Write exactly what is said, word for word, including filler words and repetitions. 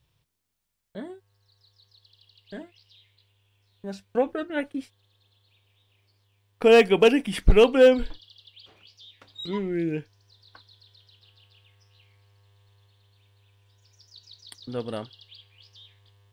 E? E? Masz problem jakiś? Kolego, masz jakiś problem? Dobra.